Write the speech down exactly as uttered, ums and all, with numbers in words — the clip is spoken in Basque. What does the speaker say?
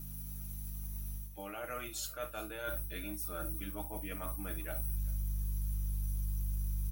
Polaroiska taldeak egin zuen, Bilboko bi emakume dira.